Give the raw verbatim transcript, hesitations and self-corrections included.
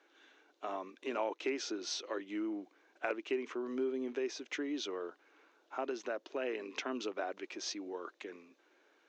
Um, in all cases, are you advocating for removing invasive trees, or how does that play in terms of advocacy work and